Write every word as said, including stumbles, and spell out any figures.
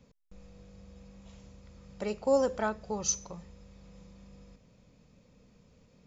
приколы про кошку